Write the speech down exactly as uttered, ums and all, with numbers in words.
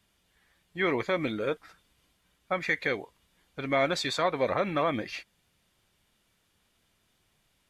Yuru tamellalt, amek akka wa, lmeɛna-s yesɛa-d berhan neɣ amek?